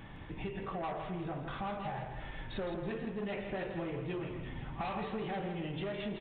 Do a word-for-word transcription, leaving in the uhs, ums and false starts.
hit the car, freeze on contact. So this is the next best way of doing it. Obviously, having an injection